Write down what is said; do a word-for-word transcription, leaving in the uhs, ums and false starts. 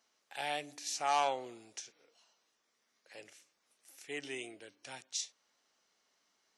and sound and feeling the touch